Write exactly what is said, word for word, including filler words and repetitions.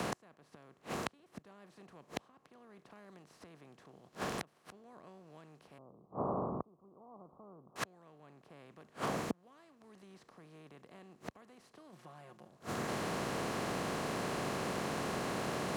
this episode, Keith dives into a popular retirement saving tool, the four oh one k. We all have heard four oh one k, but why were these created, and are they still viable?